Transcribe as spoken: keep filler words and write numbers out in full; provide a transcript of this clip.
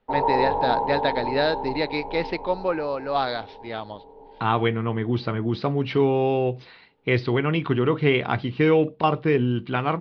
de alta, de alta calidad, te diría que, que ese combo lo, lo hagas, digamos. Ah, bueno, no, me gusta, me gusta mucho esto. Bueno, Nico, yo creo que aquí quedó parte del plan